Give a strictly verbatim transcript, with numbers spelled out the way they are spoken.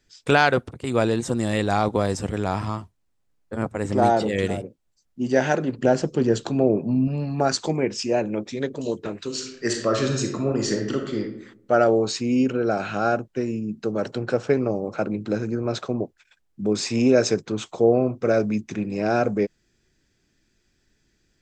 Claro, porque igual el sonido del agua, eso relaja, me parece muy Claro, chévere. claro. Y ya Jardín Plaza pues ya es como un- más comercial, no tiene como tantos espacios así como Unicentro que para vos ir, relajarte y tomarte un café, no, Jardín Plaza ya es más como vos ir, hacer tus compras, vitrinear, ver.